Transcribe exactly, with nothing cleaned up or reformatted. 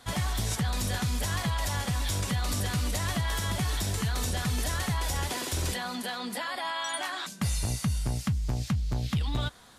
Down, down, da, da, da.